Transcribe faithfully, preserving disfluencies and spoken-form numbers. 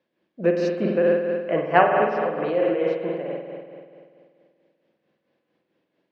Wurd stipper en help ús om mear minsken te helpen.